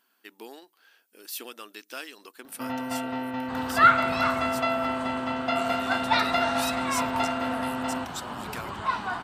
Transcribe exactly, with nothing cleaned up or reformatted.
Et bon, euh, si on va dans le détail, on doit quand même faire attention.